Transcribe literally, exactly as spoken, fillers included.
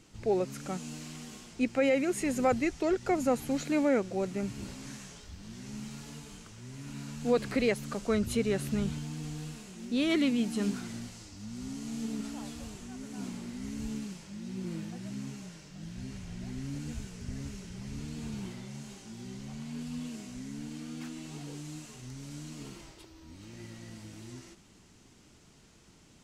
Полоцка и появился из воды только в засушливые годы. Вот крест какой интересный. Еле виден.